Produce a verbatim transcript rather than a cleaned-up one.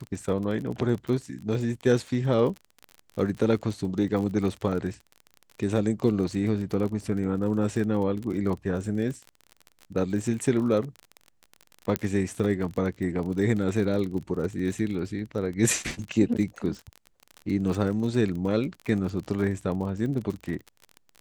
porque está uno ahí, ¿no? Por ejemplo, si- no sé si te has fijado, ahorita la costumbre, digamos, de los padres que salen con los hijos y toda la cuestión y van a una cena o algo y lo que hacen es darles el celular para que se distraigan, para que, digamos, dejen hacer algo, por así decirlo, ¿sí? Para que estén quieticos. Y no sabemos el mal que nosotros les estamos haciendo, porque